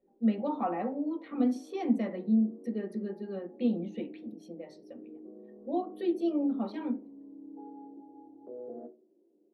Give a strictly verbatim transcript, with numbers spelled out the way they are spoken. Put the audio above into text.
美国好莱坞他们现在的音这个这个这个电影水平现在是怎么样？我最近好像